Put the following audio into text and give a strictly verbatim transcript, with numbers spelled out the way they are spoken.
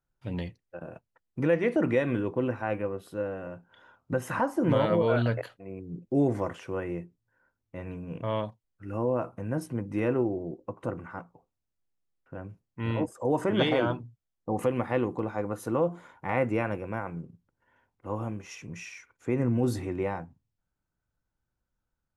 يعني جلاديتور جامد وكل حاجة، بس آه، بس حاسس ان ما هو بقول لك. يعني اوفر شوية يعني، اه. اللي هو الناس مدياله اكتر من حقه، فاهم يعني. هو امم. هو فيلم ليه يا حلو، عم؟ هو فيلم حلو وكل حاجة، بس اللي هو عادي يعني يا جماعة، اللي هو مش مش فين المذهل يعني.